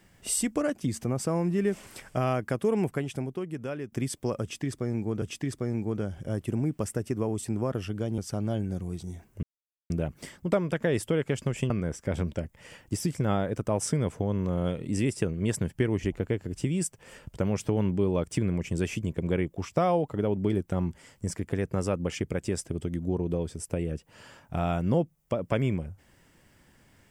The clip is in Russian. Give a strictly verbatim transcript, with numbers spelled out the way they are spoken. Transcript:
сепаратиста, на самом деле, которому в конечном итоге дали четыре с половиной года, четыре с половиной года тюрьмы по статье двести восемьдесят два «Разжигание национальной розни». Да. Ну, там такая история, конечно, очень странная, скажем так. Действительно, этот Алсынов, он известен местным, в первую очередь, как эко-активист, потому что он был активным очень защитником горы Куштау, когда вот были там несколько лет назад большие протесты, в итоге гору удалось отстоять. Но помимо